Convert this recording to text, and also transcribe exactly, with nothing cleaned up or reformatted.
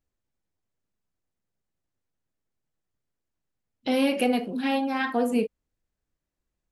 Ê, cái này cũng hay nha, có gì